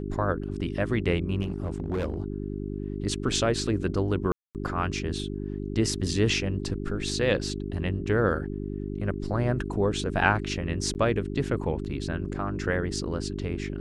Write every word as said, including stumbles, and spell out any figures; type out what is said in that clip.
part of the everyday meaning of will, is precisely the deliberate, conscious disposition to persist and endure in a planned course of action in spite of difficulties and contrary solicitations.